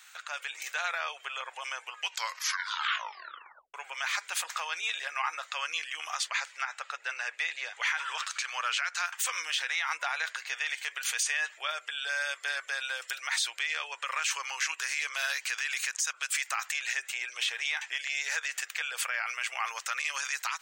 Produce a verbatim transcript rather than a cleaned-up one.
بالإدارة وربما بالبطء ربما حتى في القوانين، لأنه عندنا قوانين اليوم أصبحت نعتقد أنها بالية وحان الوقت لمراجعتها. فما مشاريع عندها علاقة كذلك بالفساد وبالمحسوبية وبالرشوة موجودة، هي ما كذلك تسبب في تعطيل هذه المشاريع اللي هذه تتكلف راي على المجموعة الوطنية، وهذه